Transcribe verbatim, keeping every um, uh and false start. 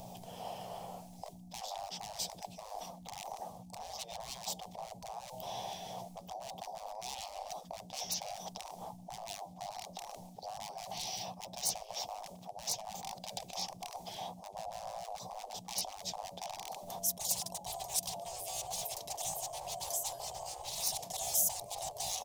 Спочатку повномасштабної війни від підразу на мінах загинули більше трьохсот людей.